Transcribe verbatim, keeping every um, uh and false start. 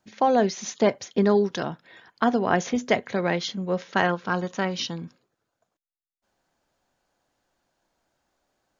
follows the steps in order, otherwise his declaration will fail validation.